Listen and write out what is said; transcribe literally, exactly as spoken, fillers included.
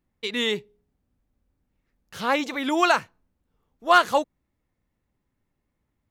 ดีใครจะไปรู้ล่ะว่าเขา